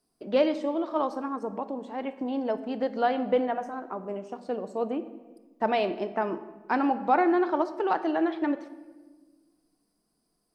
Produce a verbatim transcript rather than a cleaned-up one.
جالي شغل خلاص انا هظبطه، مش عارف مين، لو في ديدلاين بينا مثلا او بين الشخص اللي قصادي، تمام، انت انا مجبره ان انا خلاص في الوقت اللي انا احنا متفقين